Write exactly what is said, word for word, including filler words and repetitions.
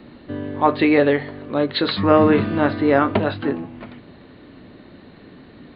all together. Like just slowly, that's the out, that's the